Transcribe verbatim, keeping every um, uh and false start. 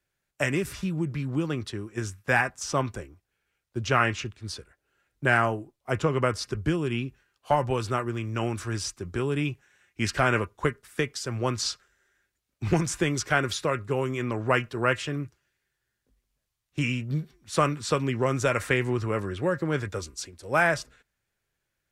And if he would be willing to, is that something the Giants should consider? Now, I talk about stability. Harbaugh is not really known for his stability. He's kind of a quick fix, and once once things kind of start going in the right direction, he son, suddenly runs out of favor with whoever he's working with. It doesn't seem to last.